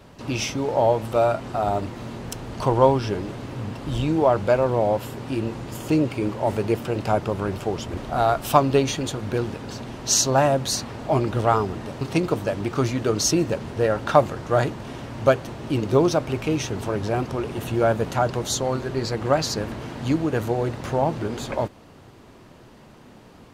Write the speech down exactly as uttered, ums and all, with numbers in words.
issue of uh, um, corrosion, you are better off in thinking of a different type of reinforcement. Uh, foundations of buildings, slabs on ground. Think of them because you don't see them. They are covered, right? But in those applications, for example, if you have a type of soil that is aggressive, you would avoid problems of